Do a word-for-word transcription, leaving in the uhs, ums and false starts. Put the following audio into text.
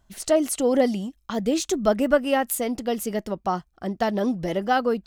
Lifestyle ಸ್ಟೋರಲ್ಲಿ ಅದೆಷ್ಟ್ ಬಗೆಬಗೆಯಾದ್ ಸೆಂಟ್‌ಗಳ್ ಸಿಗತ್ವಪ್ಪ ಅಂತ ನಂಗ್ ಬೆರಗಾಗೋಯ್ತು.